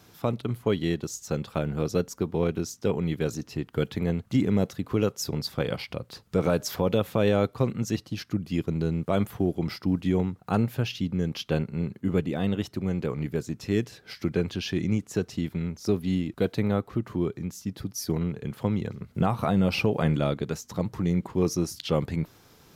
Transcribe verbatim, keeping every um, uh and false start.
fand im Foyer des zentralen Hörsatzgebäudes der Universität Göttingen die Immatrikulationsfeier statt. Bereits vor der Feier konnten sich die Studierenden beim Forum Studium an verschiedenen Ständen über die Einrichtungen der Universität, studentische Initiativen sowie Göttinger Kulturinstitutionen informieren. Nach einer Showeinlage des Trampolinkurses Jumping